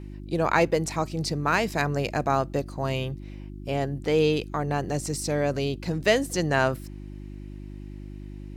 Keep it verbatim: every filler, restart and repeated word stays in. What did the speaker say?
you know, I've been talking to my family about Bitcoin, and they are not necessarily convinced enough